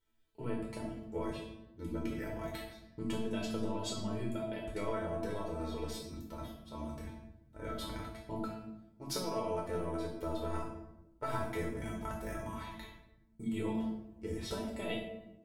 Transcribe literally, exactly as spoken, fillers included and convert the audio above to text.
Webcam pois. Nyt meni liian vaikeaksi. Nyt se pitäisi kato olla semmoinen hyvä webcam. Joo joo, tilataan se sulle sitten nyt taas saman tien. Tai jakson jälkeen. Okei. Okay. Mut seuraavalla kerralla sitten taas vähän, vähän kevyempää teemaa ehkä. Joo. Yes. Tai ehkä ei.